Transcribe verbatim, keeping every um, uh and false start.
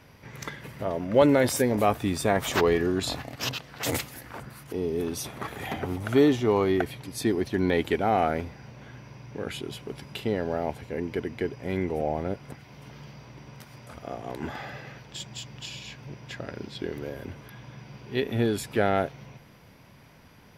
Um, one nice thing about these actuators is visually, if you can see it with your naked eye versus with the camera, I don't think I can get a good angle on it. Um, try and zoom in. It has got